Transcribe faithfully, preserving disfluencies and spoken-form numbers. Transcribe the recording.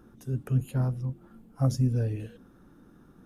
aplicado às ideias